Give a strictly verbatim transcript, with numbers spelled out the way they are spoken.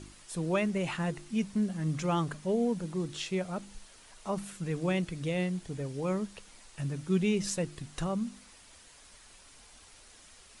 So when they had eaten and drunk all the good cheer up, off they went again to their work, and the goody said to Tom,